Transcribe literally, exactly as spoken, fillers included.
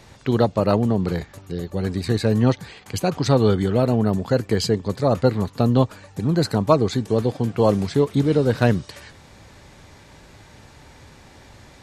para un hombre de cuarenta y seis años que está acusado de violar a una mujer que se encontraba pernoctando en un descampado situado junto al Museo Ibero de Jaén.